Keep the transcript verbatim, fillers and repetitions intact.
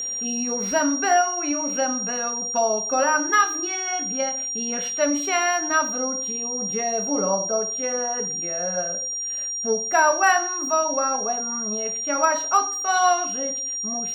I jużem był, jużem był po kolana w niebie i jeszczem się nawrócił, dziewulo, do ciebie. Pukałem, wołałem, nie chciałaś otworzyć,